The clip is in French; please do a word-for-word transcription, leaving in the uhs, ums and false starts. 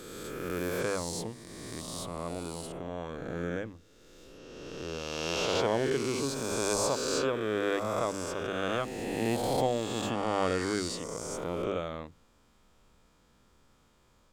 euh, un son, vraiment des instruments en eux-mêmes. C'est vraiment quelque chose qui fait sortir de la guitare d'une certaine manière, mais tout en continuant à la jouer aussi, quoi. C'est un peu la...